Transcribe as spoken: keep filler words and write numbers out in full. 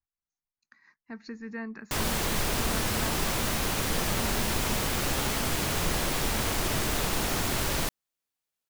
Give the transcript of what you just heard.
Herr Präsident, es handelt sich